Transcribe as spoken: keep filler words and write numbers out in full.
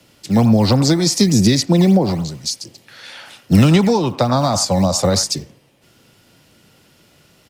Мы можем заместить, здесь мы не можем заместить. Ну, не будут ананасы у нас расти.